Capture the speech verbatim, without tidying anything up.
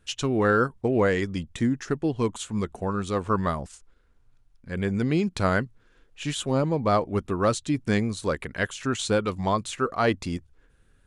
to wear away the two triple hooks from the corners of her mouth. And in the meantime, she swam about with the rusty things like an extra set of monster eye teeth